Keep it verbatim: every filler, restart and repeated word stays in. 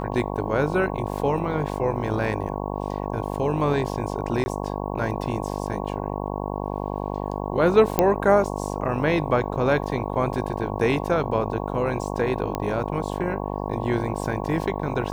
predict the weather informally for millennia, and formally since at least nineteenth century. Weather forecasts are made by collecting quantitative data about the current state of the atmosphere and using scientific understanding